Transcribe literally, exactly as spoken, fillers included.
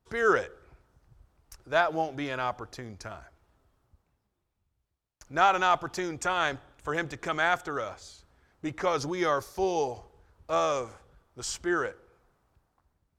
Spirit, that won't be an opportune time. Not an opportune time for him to come after us because we are full of the Spirit.